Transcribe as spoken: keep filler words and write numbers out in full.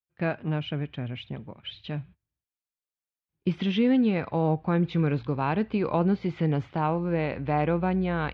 naša večerašnja gošća. Istraživanje o kojem ćemo razgovarati odnosi se na stavove, verovanja